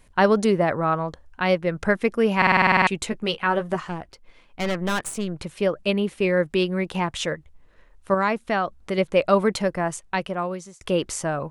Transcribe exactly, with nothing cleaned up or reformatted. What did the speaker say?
I will do that, Ronald. I have been perfectly happy you took me out of the hut, and have not seemed to feel any fear of being recaptured, for I felt that if they overtook us, I could always escape so.